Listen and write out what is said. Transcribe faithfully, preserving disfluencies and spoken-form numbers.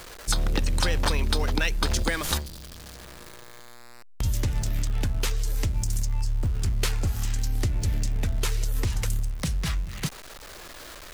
At the crib playing Fortnite with your grandma.